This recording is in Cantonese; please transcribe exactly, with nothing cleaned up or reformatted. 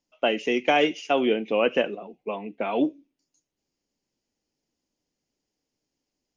第四街收養咗一隻流浪狗